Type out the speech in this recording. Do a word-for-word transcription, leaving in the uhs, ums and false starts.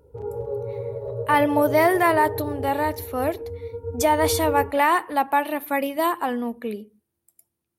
El model de l'àtom de Rutherford ja deixava clar la part referida al nucli.